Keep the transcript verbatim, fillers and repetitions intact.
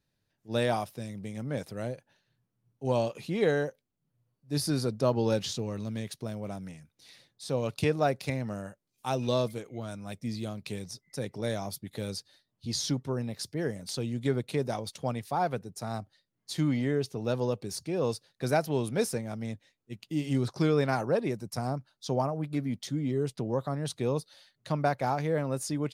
layoff thing being a myth, right? Well, here, this is a double-edged sword. Let me explain what I mean. So a kid like Kamer, I love it when like these young kids take layoffs because he's super inexperienced. So you give a kid that was twenty-five at the time two years to level up his skills, because that's what was missing. I mean, it, he was clearly not ready at the time. So why don't we give you two years to work on your skills, come back out here and let's see what